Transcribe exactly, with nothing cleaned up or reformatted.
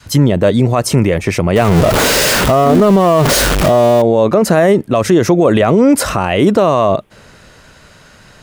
今年的樱花庆典是什么样的。呃，那么呃，我刚才老师也说过，良才的